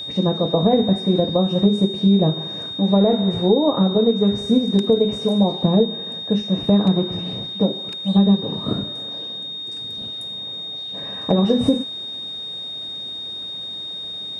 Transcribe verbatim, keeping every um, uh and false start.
schéma corporel parce qu'il va devoir gérer ses pieds là. Donc voilà à nouveau un bon exercice de connexion mentale que je peux faire avec lui. Donc, on va d'abord. Alors je ne sais pas.